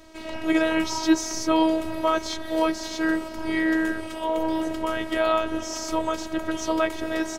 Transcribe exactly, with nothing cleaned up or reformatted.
Look at that, there's just so much moisture here. Oh my god, there's so much different selection. It's